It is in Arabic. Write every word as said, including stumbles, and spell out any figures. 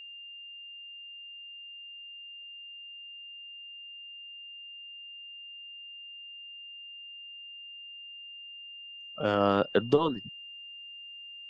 آه الضالي.